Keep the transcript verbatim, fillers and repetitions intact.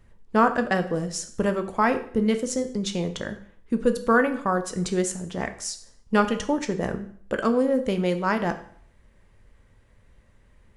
not of Eblis, but of a quite beneficent enchanter, who puts burning hearts into his subjects, not to torture them, but only that they may light up